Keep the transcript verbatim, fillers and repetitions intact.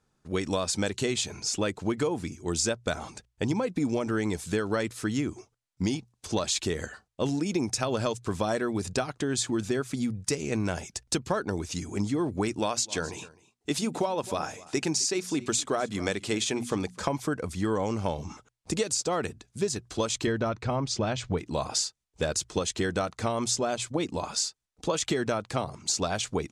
weight loss medications like Wegovy or Zepbound, and you might be wondering if they're right for you. Meet PlushCare, a leading telehealth provider with doctors who are there for you day and night to partner with you in your weight loss journey. If you qualify, they can safely prescribe you medication from the comfort of your own home. To get started, visit plushcare.com slash weight loss. That's plushcare.com slash weight loss. plushcare.com slash weight